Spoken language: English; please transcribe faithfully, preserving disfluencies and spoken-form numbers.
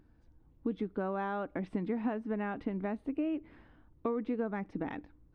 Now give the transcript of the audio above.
Would you go out or send your husband out to investigate, or would you go back to bed?